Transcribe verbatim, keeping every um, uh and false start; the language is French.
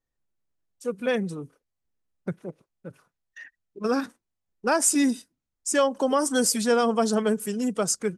Je vais plaindre. Voilà. Là, si, si on commence le sujet, là, on va jamais finir parce que